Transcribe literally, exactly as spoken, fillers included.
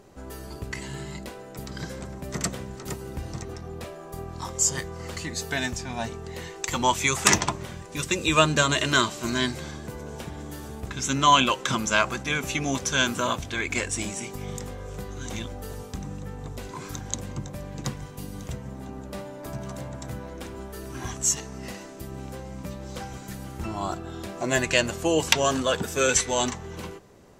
Okay. That's it. Keep spinning till they come off. You'll think you'll think you've undone it enough, and then because the nylock comes out, but do a few more turns after it gets easy. That's it. Alright, and then again the fourth one, like the first one,